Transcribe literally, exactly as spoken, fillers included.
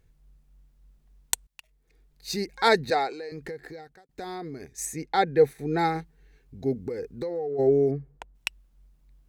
Tsi adza le ŋkekea katã me si aɖe fu na gogbedɔwɔwɔwo.